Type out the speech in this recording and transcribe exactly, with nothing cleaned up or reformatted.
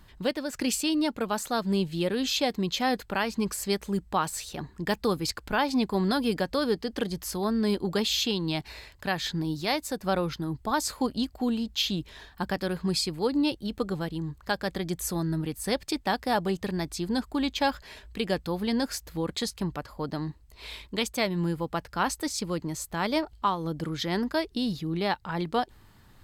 В это воскресенье православные верующие отмечают праздник Светлой Пасхи. Готовясь к празднику, многие готовят и традиционные угощения – крашеные яйца, творожную пасху и куличи, о которых мы сегодня и поговорим, как о традиционном рецепте, так и об альтернативных куличах, приготовленных с творческим подходом. Гостями моего подкаста сегодня стали Алла Друженко и Юлия Альба.